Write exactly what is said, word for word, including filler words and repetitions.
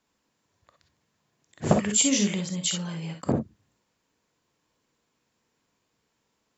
включи железный человек